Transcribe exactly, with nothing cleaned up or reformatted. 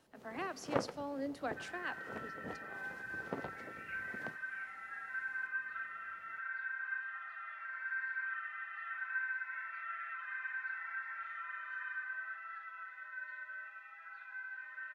And perhaps he has fallen into our trap, Lieutenant Tall.